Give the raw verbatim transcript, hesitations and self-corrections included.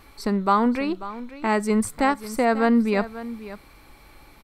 boundary, as in step seven we have